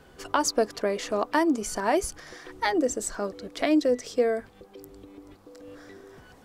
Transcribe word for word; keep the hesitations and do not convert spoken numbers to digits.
aspect ratio and the size, and this is how to change it here.